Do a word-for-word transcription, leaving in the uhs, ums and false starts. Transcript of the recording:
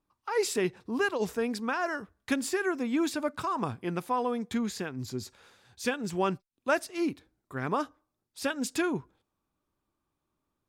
I say little things matter. Consider the use of a comma in the following two sentences. Sentence one, let's eat, Grandma. Sentence two,